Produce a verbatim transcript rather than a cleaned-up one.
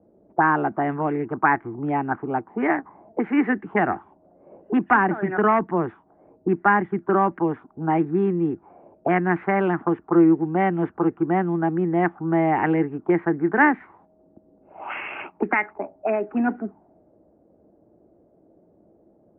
τα άλλα τα εμβόλια και πάθεις μια αναφυλαξία, εσύ είσαι τυχερός. Υπάρχει τρόπος, υπάρχει τρόπος να γίνει ένας έλεγχος προηγουμένως προκειμένου να μην έχουμε αλλεργικές αντιδράσεις? Κοιτάξτε, εκείνο που